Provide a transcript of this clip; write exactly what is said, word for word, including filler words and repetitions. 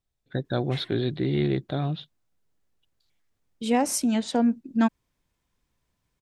Afetar algumas coisas dele e tal. Já sim, eu só não